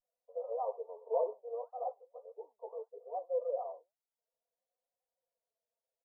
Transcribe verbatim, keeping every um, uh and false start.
real que no actual, sinó a l'acte conegut com el Període Real.